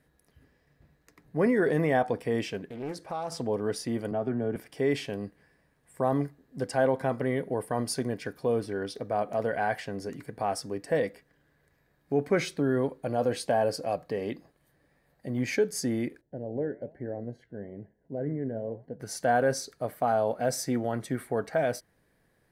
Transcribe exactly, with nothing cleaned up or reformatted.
When you're in the application, it is possible to receive another notification from the title company or from Signature Closers about other actions that you could possibly take. We'll push through another status update, and you should see an alert appear on the screen letting you know that the status of file S C one two four test